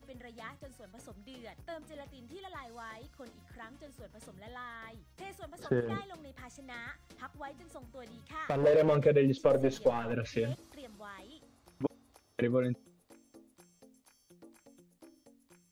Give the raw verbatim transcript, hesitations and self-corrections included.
เป็นระยะจนส่วนผสมเดือดเติมเจลาตินที่ละลายไว้คนอีกครั้งจนส่วนผสมละลายเทส่วนผสมที่ได้ลงในภาชนะพักไว้จนทรงตัวดีค่ะ Parleremo anche degli sport di squadra, sì. เตรียมไว้